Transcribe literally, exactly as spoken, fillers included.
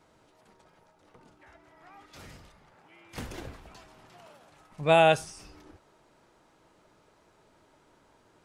Was?